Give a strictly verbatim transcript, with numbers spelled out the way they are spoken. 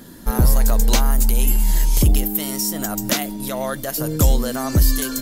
It's like a blind date, picket fence in a backyard, that's a goal that I'ma stick